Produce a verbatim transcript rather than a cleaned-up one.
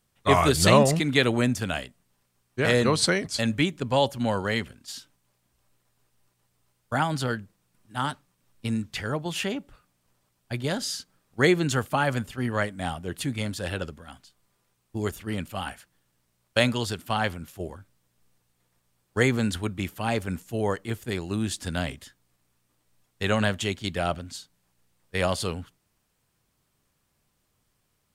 If uh, the Saints no. can get a win tonight, yeah, and, go Saints, and beat the Baltimore Ravens, Browns are not in terrible shape, I guess. Ravens are five and three right now. They're two games ahead of the Browns, who are three and five. Bengals at five and four. Ravens would be five and four if they lose tonight. They don't have J K. Dobbins. They also